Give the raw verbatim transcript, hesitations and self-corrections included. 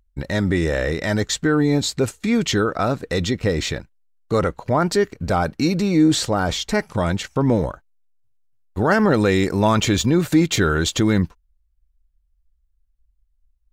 an M B A, and experience the future of education. Go to quantic.edu slash TechCrunch for more. Grammarly launches new features to improve